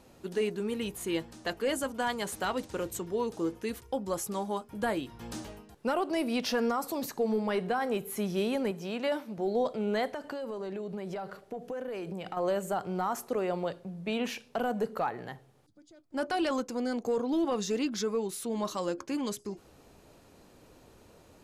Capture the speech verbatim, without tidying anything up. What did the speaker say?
людей до міліції. Таке завдання ставить перед собою колектив обласного ДАІ. Народне віче на Сумському Майдані цієї неділі було не таке велелюдне, як попередні, але за настроями більш радикальне. Наталя Литвиненко-Орлова вже рік живе у Сумах, але активно спілкується